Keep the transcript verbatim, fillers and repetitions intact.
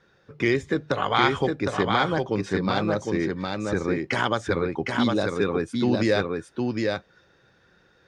que este trabajo que, este que trabajo semana con que semana, con se, semana se recaba, se recopila, se reestudia, se reestudia